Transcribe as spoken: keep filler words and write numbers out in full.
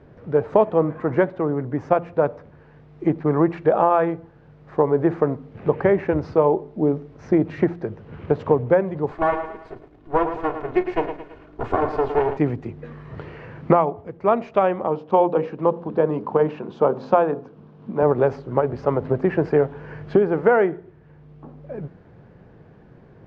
The photon trajectory will be such that it will reach the eye from a different location, so we'll see it shifted. That's called bending of light. It's a word for prediction of Einstein's relativity. Now, at lunchtime, I was told I should not put any equations, so I decided, nevertheless, there might be some mathematicians here. So here's a very